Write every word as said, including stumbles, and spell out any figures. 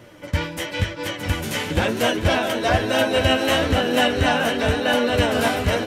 La la la la la la la la la la la la la.